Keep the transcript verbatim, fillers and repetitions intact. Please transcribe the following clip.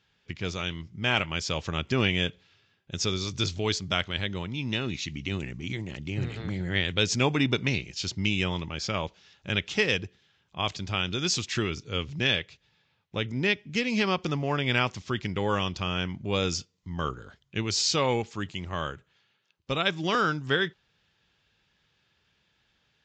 because I'm mad at myself for not doing it. And so there's this voice in the back of my head going, you know you should be doing it, but you're not doing mm-hmm. it. But it's nobody but me. It's just me yelling at myself. And a kid, oftentimes, and this was true of Nick, like Nick, getting him up in the morning and out the freaking door on time was murder. It was so freaking hard. But I've learned very